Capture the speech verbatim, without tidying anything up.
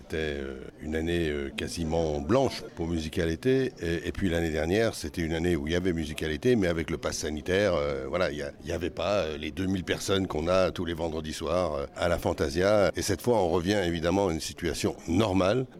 C'était une année quasiment blanche pour Musicalité. Et, et puis l'année dernière, c'était une année où il y avait Musicalité, mais avec le pass sanitaire, euh, voilà, il n'y avait pas les deux mille personnes qu'on a tous les vendredis soirs à la Fantasia. Et cette fois, on revient évidemment à une situation normale.